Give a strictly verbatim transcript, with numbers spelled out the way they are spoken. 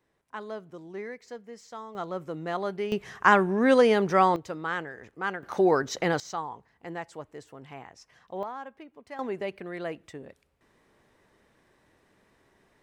I love the lyrics of this song. I love the melody. I really am drawn to minor, minor chords in a song, and that's what this one has. A lot of people tell me they can relate to it.